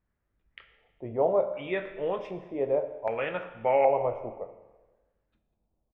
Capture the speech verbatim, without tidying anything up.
De jonge iet oant syn fjedder allinnich bôle mei sûker.